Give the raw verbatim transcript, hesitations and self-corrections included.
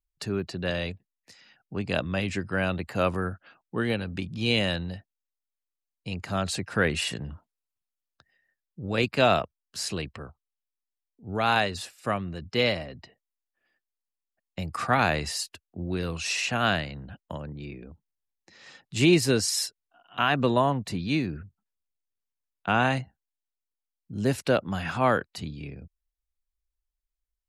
to it today. We got major ground to cover. We're going to begin in consecration. Wake up, sleeper. Rise from the dead, and Christ will shine on you. Jesus, I belong to you. I lift up my heart to you.